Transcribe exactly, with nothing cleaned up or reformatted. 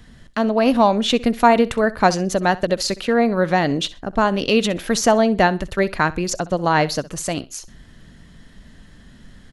On the way home, she confided to her cousins a method of securing revenge upon the agent for selling them the three copies of the Lives of the Saints.